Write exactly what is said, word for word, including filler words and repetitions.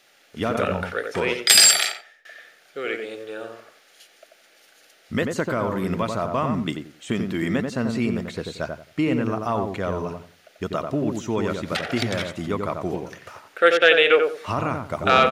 Jatanut correctly. Do it again now. Metsäkauriin vasa Bambi syntyi metsän siimeksessä pienellä aukealla, jota puut suojasivat tiheästi joka puolelta. Harakka